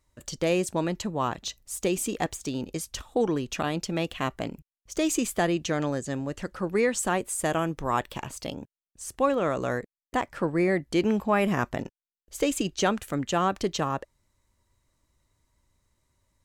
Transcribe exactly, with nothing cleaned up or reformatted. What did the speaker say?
Today's Woman to Watch, Stacey Epstein, is totally trying to make happen. Stacey studied journalism with her career sights set on broadcasting. Spoiler alert, that career didn't quite happen. Stacey jumped from job to job